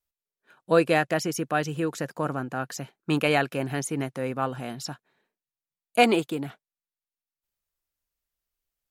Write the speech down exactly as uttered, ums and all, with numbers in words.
Oikea käsi sipaisi hiukset korvan taakse, minkä jälkeen hän sinetöi valheensa. En ikinä.